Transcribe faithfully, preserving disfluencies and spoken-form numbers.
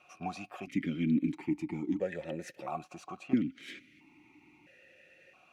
Musikkritikerinnen und Kritiker über Johannes Brahms diskutieren.